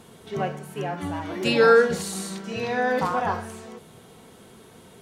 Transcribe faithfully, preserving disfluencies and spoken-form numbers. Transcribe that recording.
Would you like to see outside? Deers. Deers. What else?